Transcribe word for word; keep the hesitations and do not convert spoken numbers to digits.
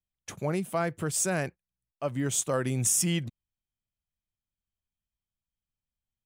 twenty-five percent of your starting seed.